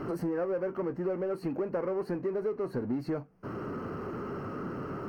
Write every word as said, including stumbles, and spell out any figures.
señalado de haber cometido al menos cincuenta robos en tiendas de autoservicio.